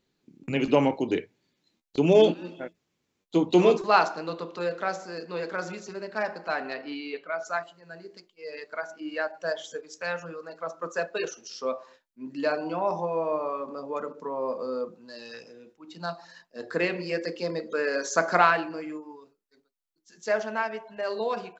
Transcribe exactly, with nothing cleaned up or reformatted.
невідомо куди. Тому... Тому... Ну, от, власне, ну, тобто якраз, ну, якраз звідси виникає питання, і якраз західні аналітики, якраз і я теж це відстежую, вони якраз про це пишуть, що для нього, ми говоримо про е, Путіна, Крим є таким якби сакральною, це вже навіть не логіка